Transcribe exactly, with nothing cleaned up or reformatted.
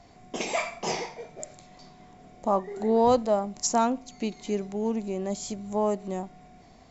погода в санкт петербурге на сегодня